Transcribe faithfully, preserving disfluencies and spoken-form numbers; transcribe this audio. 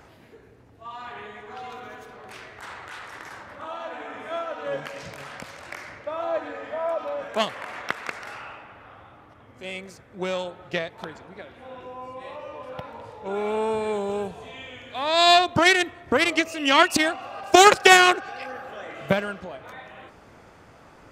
Bump. Things will get crazy. We got. Oh. Oh, Braden. Braden gets some yards here. Fourth down. Veteran play.